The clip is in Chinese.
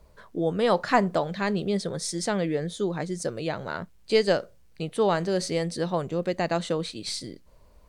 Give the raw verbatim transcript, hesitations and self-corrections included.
我没有看懂它里面什么时尚的元素还是怎么样吗？接着你做完这个实验之后，你就会被带到休息室，